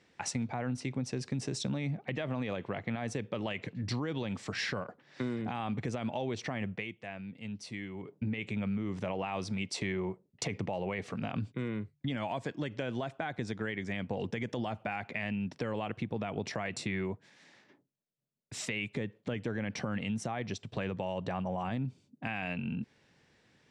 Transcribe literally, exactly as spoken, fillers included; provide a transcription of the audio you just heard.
passing pattern sequences consistently. I definitely like recognize it, but like dribbling for sure. Mm. Um, because I'm always trying to bait them into making a move that allows me to take the ball away from them. Mm. You know, off it, like the left back is a great example. They get the left back and there are a lot of people that will try to fake it. Like they're going to turn inside just to play the ball down the line. And